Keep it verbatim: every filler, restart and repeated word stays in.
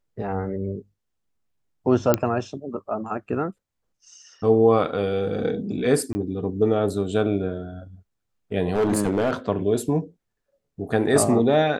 يعني قول السؤال ده معلش عشان ابقى معاك كده. هو آه، الاسم اللي ربنا عز وجل، يعني هو اللي امم. سماه، اختار له اسمه، وكان اسمه اه. ده